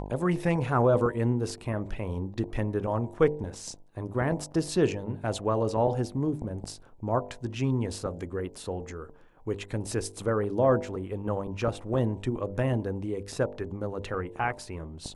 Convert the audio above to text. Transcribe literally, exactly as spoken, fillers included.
Everything, however, in this campaign depended on quickness, and Grant's decision, as well as all his movements, marked the genius of the great soldier, which consists very largely in knowing just when to abandon the accepted military axioms.